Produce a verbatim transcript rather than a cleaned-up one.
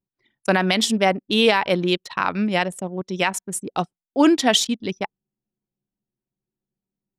sondern Menschen werden eher erlebt haben, ja, dass der rote Jaspis sie auf unterschiedliche